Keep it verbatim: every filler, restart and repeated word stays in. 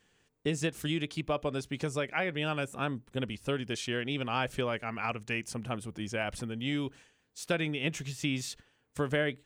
is it for you to keep up on this? Because, like, I gotta be honest, I'm gonna be thirty this year, and even I feel like I'm out of date sometimes with these apps. And then you studying the intricacies for a very